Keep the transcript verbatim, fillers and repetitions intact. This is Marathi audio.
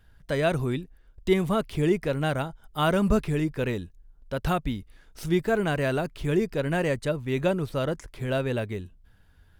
तयार होईल तेंव्हा खेळी करणारा आरंभखेळी करेल, तथापि स्वीकारणार्याला खेळी करणार्याच्या वेगानुसारच खेळावे लागेल.